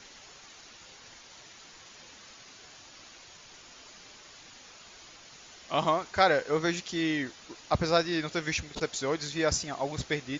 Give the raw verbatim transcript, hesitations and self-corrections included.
Aham, cara, eu vejo que, apesar de não ter visto muitos episódios, vi assim alguns perdidos.